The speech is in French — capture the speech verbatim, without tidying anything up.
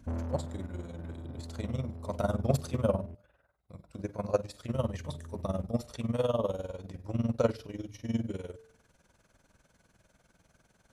Je pense que le, le- le streaming, quand tu as un bon streamer, hein, donc tout dépendra du streamer, mais je pense que quand tu as un bon streamer, euh, des bons montages sur YouTube, euh,